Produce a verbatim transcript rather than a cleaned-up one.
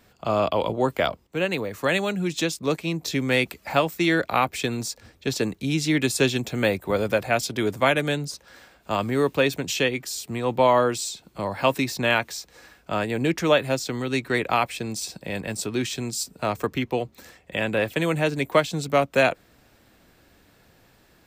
uh, a, a workout. But anyway, for anyone who's just looking to make healthier options, just an easier decision to make, whether that has to do with vitamins, uh, meal replacement shakes, meal bars, or healthy snacks, Uh, you know, Nutrilite has some really great options and, and solutions uh, for people. And uh, if anyone has any questions about that,